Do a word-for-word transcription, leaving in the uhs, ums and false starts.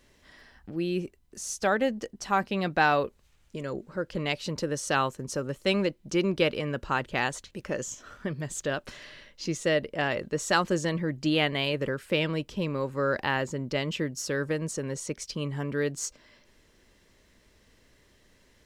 We started talking about, you know, her connection to the South. And so the thing that didn't get in the podcast, because I messed up, she said uh, the South is in her D N A, that her family came over as indentured servants in the sixteen hundreds.